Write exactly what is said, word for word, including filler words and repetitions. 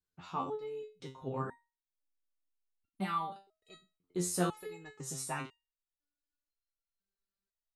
holiday decor. Now, it is so fitting that this is Sagittarius.